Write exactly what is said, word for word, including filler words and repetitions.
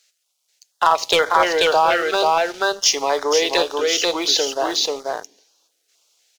After her After retirement, retirement, she migrated, she migrated to Switzerland. Switzerland.